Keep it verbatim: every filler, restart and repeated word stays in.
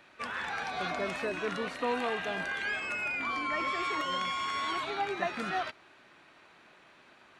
Sometimes uh, they do stone all the time. He likes it. He likes it.